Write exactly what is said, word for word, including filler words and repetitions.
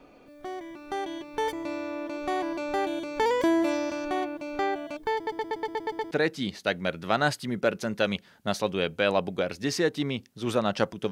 Tretí s takmer dvanástimi percentami nasleduje Béla Bugár s desiatimi, Zuzana Čaputová